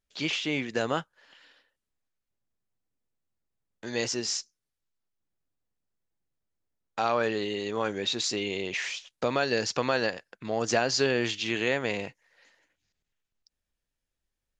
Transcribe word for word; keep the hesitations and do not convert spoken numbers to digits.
cliché, évidemment. Mais c'est. Ah ouais, les- ouais, mais ça, c'est c'est pas mal, c'est pas mal mondial, ça, je dirais, mais